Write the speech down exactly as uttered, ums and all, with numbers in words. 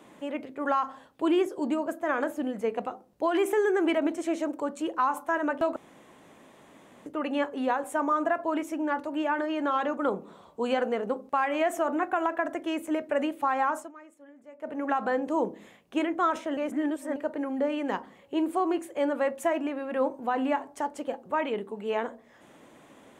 നേരിട്ടിട്ടുള്ള police ഉദ്യോഗസ്ഥനാണ് Sunil Jacob. പോലീസിൽ നിന്നും വിരമിച്ച ശേഷം കൊച്ചി ആസ്ഥാനമാക്കി തുടങ്ങിയ ഇയാൾ സമാന്തര പോലീസിംഗ് നടത്തുകയാണ് എന്ന ആരോപണവും ഉയർന്നിരുന്നു. പഴയ സ്വർണ്ണ കള്ളക്കടത്ത് കേസിലെ പ്രതി ഫയാസുമായി സുനിൽ ജേക്കബിനുള്ള ബന്ധവും കിരൺ മാർഷൽ കേസിൽ ജേക്കബിനുണ്ട് എന്ന് ഇൻഫോമിക്സ് എന്ന വെബ്സൈറ്റിലെ വിവരവും വലിയ ചർച്ചയ്ക്ക് വഴിയൊരുക്കുകയാണ്.